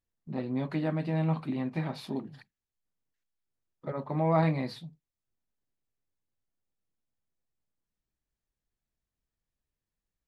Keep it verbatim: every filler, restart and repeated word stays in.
Del mío que ya me tienen los clientes azul. Pero ¿cómo vas en eso?